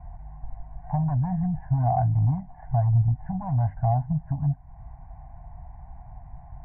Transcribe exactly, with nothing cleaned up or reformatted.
Von der Wilhelmshöher Allee zweigen die Zubringerstraßen zu ins